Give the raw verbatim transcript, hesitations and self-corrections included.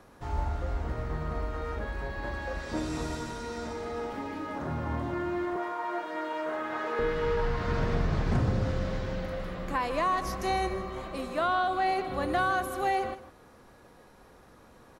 Kayashtin, Yowit, Wanoswit.